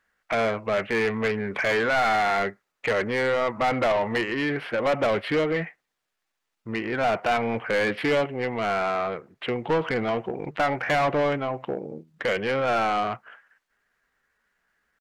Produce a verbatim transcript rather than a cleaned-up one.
Ờ, bởi vì mình thấy là, kiểu như, ban đầu Mỹ sẽ bắt đầu trước ấy. Mỹ là tăng thuế trước nhưng mà Trung Quốc thì nó cũng tăng theo thôi, nó cũng, kiểu như là